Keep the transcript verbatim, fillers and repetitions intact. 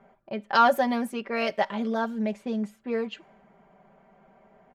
It's also no secret that I love mixing spiritual